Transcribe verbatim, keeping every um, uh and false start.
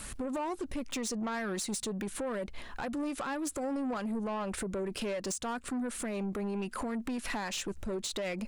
But of all the picture's admirers who stood before it, I believe I was the only one who longed for Boadicea to stalk from her frame, bringing me corned beef hash with poached egg.